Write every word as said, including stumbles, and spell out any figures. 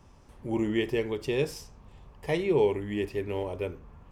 wuro wiyetego Thiès Kayor wiyete no adan